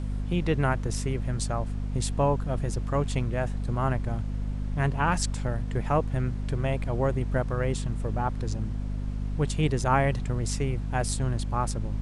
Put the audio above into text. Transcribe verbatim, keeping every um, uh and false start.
He did not deceive himself. He spoke of his approaching death to Monica, and asked her to help him to make a worthy preparation for baptism, which he desired to receive as soon as possible.